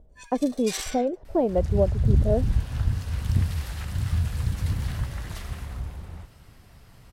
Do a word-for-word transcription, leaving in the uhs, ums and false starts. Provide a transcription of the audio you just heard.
I can see it's plain as plain that you want to keep her.